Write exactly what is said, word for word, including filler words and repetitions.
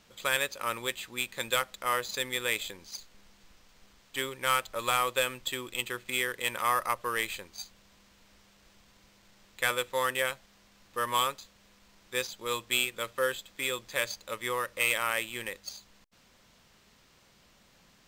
the planet on which we conduct our simulations. Do not allow them to interfere in our operations. California, Vermont, this will be the first field test of your A I units.